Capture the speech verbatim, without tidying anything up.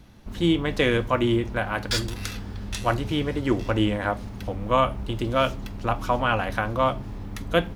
พี่ไม่เจอพอดีแหละอาจจะเป็นวันที่พี่ไม่ได้อยู่พอดีนะครับผมก็จริงๆก็รับเขามาหลายครั้งก็ก็